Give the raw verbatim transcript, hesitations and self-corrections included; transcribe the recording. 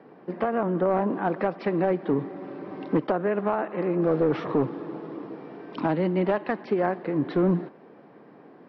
Eltara ondoan alkartzen gaitu, eta berba egingo duzku. Haren irakatziak entzun